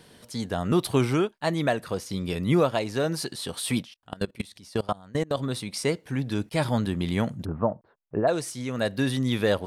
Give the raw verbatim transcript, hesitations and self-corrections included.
d'un autre jeu, Animal Crossing New Horizons sur Switch. Un opus qui sera un énorme succès, plus de quarante-deux millions de ventes. Là aussi, on a deux univers